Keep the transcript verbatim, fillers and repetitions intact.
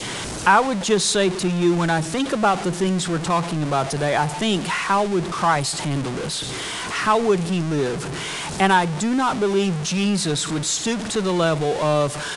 I would just say to you, when I think about the things we're talking about today, I think, how would Christ handle this? How would he live? And I do not believe Jesus would stoop to the level of